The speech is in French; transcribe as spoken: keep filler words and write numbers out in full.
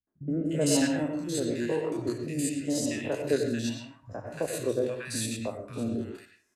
Initialement cru à l'époque que les punitions en quatre éléments, la force reste finit par tomber.